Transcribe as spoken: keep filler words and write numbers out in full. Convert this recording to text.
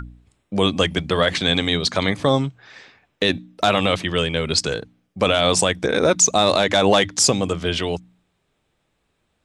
what like the direction enemy was coming from, it I don't know if he really noticed it, but I was like, that's I like I liked some of the visual